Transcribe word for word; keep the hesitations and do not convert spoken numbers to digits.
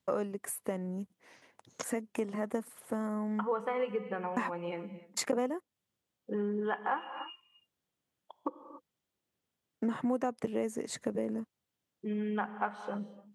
اقولك استني. سجل هدف. هو سهل جدا عموما يعني. شيكابالا؟ لا. محمود عبد الرازق شيكابالا. لا. أفشل.